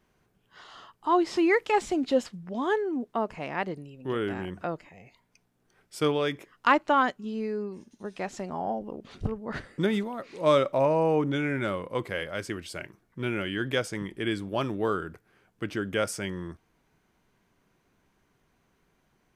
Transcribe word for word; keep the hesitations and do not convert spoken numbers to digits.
Oh, so you're guessing just one? Okay, I didn't even what get that. What do you mean? Okay. So, like... I thought you were guessing all the, the words. No, you are. Uh, oh, no, no, no. Okay, I see what you're saying. No, no, no. You're guessing it is one word, but you're guessing...